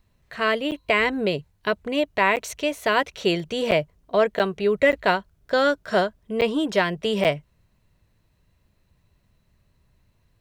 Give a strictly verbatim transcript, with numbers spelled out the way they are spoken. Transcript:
खाली टैम में, अपने पैट्स के साथ खेलती है, और कम्प्यूटर का, क ख नहीं जानती है।